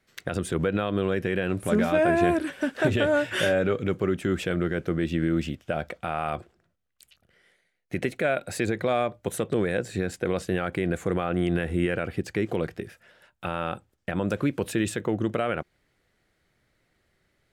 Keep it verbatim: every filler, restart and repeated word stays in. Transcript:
Já jsem si objednal minulý týden plagát, takže, takže do, doporučuji všem, dokud to běží, využít. Tak a ty teďka si řekla podstatnou věc, že jste vlastně nějaký neformální, nehierarchický kolektiv. A já mám takový pocit, když se kouknu právě na